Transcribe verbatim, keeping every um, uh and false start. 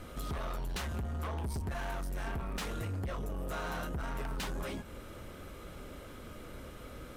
Young Honey, old style, style, feeling your vibe. If you ain't